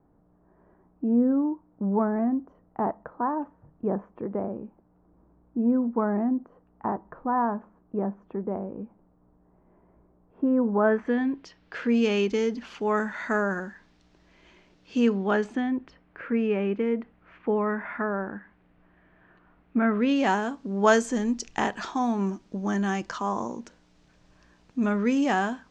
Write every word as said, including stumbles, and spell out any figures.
You weren't at class yesterday. You weren't at class yesterday. He wasn't created for her. He wasn't created for her. Maria wasn't at home when I called. Maria